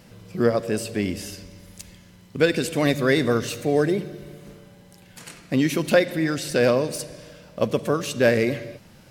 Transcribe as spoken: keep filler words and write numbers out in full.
throughout this feast. Leviticus twenty-three, verse forty. And you shall take for yourselves of the first day